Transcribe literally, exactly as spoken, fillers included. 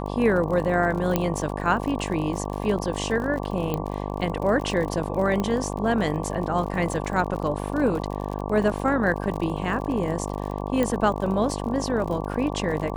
Here, where there are millions of coffee trees, fields of sugar cane, and orchards of oranges, lemons, and all kinds of tropical fruit, where the farmer could be happiest, he is about the most miserable creature that